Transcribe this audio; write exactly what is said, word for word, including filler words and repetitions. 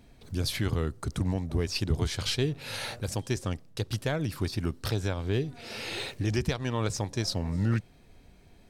Bien sûr euh, que tout le monde doit essayer de rechercher. La santé, c'est un capital, il faut essayer de le préserver. Les déterminants de la santé sont multiples.